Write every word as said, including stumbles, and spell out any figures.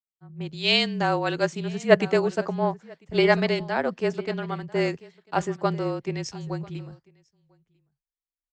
merienda o algo así. No sé si a ti te gusta como salir a merendar o qué es lo que normalmente haces cuando tienes un buen clima.